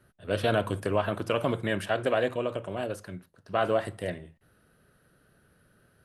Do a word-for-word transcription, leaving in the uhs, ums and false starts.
يا باشا انا كنت الواحد، انا كنت رقم اتنين، مش هكدب عليك اقول لك رقم واحد، بس كان كنت بعد واحد تاني.